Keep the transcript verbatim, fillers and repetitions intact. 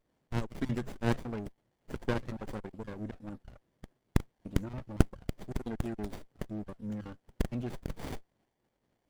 Uh, we think it's actually protecting what's already there. We don't want that. We do not want that. What we're going to do is do that mirror and just